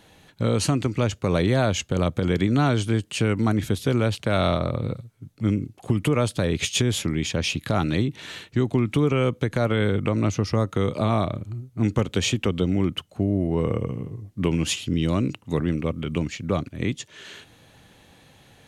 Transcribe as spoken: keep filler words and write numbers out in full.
S-a întâmplat și pe la Iași, pe la pelerinaj, deci manifestările astea, în cultura asta a excesului și a șicanei, e o cultură pe care doamna Șoșoacă a împărtășit-o de mult cu uh, domnul Simion, vorbim doar de domn și doamne aici,